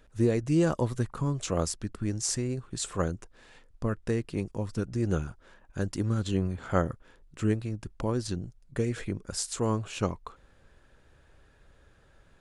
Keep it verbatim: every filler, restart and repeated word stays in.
The idea of the contrast between seeing his friend partaking of the dinner and imagining her drinking the poison gave him a strong shock.